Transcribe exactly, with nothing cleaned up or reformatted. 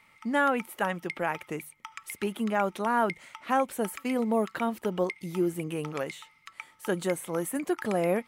Now it's time to practice. Speaking out loud helps us feel more comfortable using English. So just listen to Claire